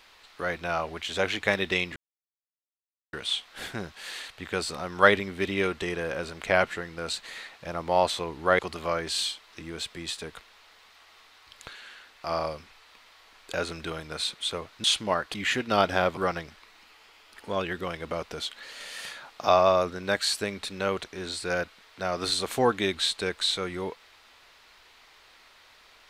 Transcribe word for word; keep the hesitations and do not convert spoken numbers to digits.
right now, which is actually kind of dangerous because I'm writing video data as I'm capturing this, and I'm also writing the device, the U S B stick, uh, as I'm doing this. So smart. You should not have running while you're going about this. Uh, the next thing to note is that now this is a four gig stick, so you'll